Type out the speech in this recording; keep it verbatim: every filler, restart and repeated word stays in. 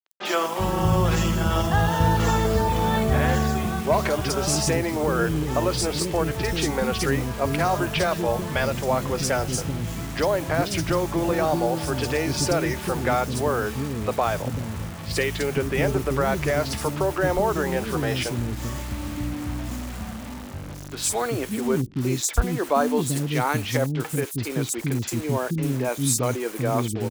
Welcome to the Sustaining Word, a listener-supported teaching ministry of Calvary Chapel, Manitowoc, Wisconsin. Join Pastor Joe Guglielmo for today's study from God's Word, the Bible. Stay tuned at the end of the broadcast for program ordering information. This morning, if you would, please turn in your Bibles to John chapter fifteen as we continue our in-depth study of the Gospel of